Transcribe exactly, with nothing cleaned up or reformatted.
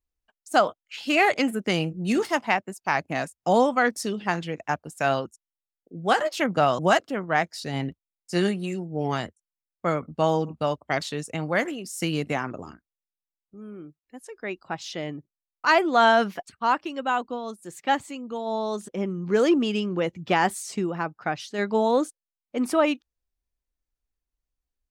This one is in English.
So here is the thing. You have had this podcast over two hundred episodes. What is your goal? What direction do you want for Bold Goal Crushers, and where do you see it down the line? Mm, that's a great question. I love talking about goals, discussing goals, and really meeting with guests who have crushed their goals. And so I